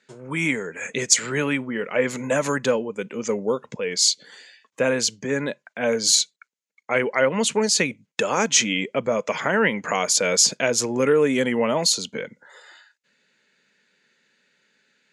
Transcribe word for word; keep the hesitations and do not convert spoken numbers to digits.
weird. It's really weird. I've never dealt with a with a workplace that has been as I, I almost want to say dodgy about the hiring process as literally anyone else has been.